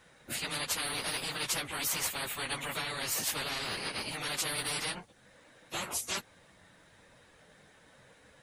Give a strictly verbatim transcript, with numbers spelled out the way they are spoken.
Humanitarian, uh, even a temporary ceasefire for a number of hours to allow humanitarian aid in? That's the